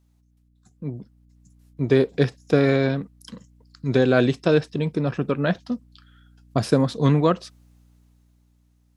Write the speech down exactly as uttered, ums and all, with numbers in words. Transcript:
De este, de la lista de string que nos retorna esto, hacemos unwords